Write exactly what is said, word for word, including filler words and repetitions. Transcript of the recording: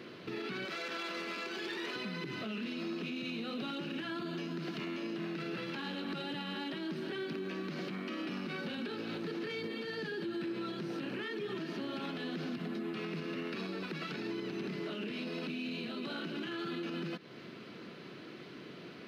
El Riqui i el Bernal ara per ara estan de dotze a trenta-dues a Ràdio Barcelona. El Riqui i el Bernal